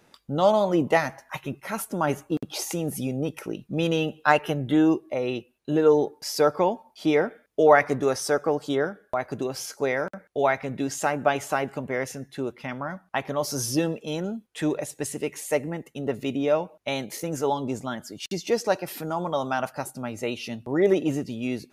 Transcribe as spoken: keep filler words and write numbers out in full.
Not only that, I can customize each scene uniquely, meaning I can do a little circle here, or I could do a circle here, or I could do a square, or I can do side-by-side comparison to a camera. I can also zoom in to a specific segment in the video and things along these lines, which is just like a phenomenal amount of customization, really easy to use,